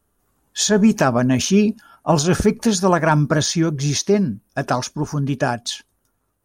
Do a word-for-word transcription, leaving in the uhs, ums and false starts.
S'evitaven així els efectes de la gran pressió existent a tals profunditats.